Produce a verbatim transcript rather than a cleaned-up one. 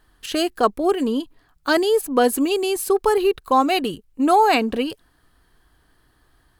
અક્ષય કપૂરની Anees બઝમીની superhit comedy no entry